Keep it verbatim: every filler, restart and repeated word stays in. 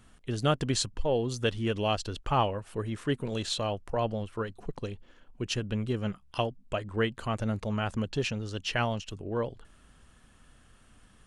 It is not to be supposed that he had lost his power, for he frequently solved problems very quickly, which had been given out by great continental mathematicians as a challenge to the world.